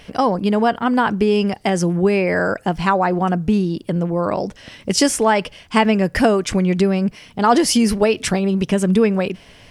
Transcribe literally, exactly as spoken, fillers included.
oh, you know what? I'm not being as aware of how I want to be in the world. It's just like having a coach when you're doing, and I'll just use weight training because I'm doing weight.